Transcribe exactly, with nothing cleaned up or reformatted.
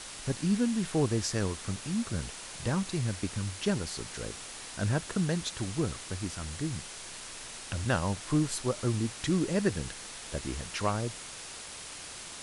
But even before they sailed from England, Doughty had become jealous of Drake and had commenced to work for his undoing. And now proofs were only too evident that he had tried